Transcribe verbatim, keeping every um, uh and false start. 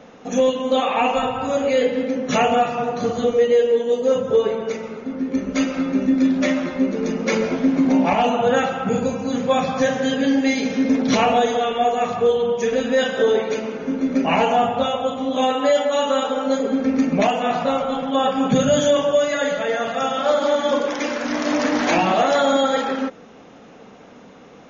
Жолда азап көрген қазақтың қызы менен ұлы көп қой. Ал бірақ бүгінгі ұрпақ тілді білмей, талайға мазақ болып жүре бер қой. Азаптан құтылған мен қазағымның, мазақтан құтылатын түрі жоқ қой, айқай-айқай.